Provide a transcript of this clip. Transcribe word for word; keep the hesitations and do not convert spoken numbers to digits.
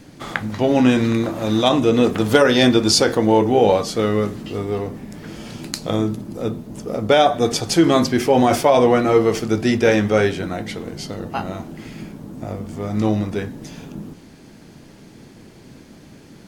Born in uh, London at the very end of the Second World War, so uh, uh, uh, about the t- two months before my father went over for the D-Day invasion, actually, so uh, of uh, Normandy.